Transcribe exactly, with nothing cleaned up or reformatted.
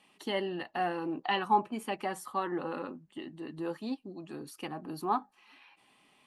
qu'elle, hem, elle remplit sa casserole, heu, de de de riz ou de ce qu'elle a besoin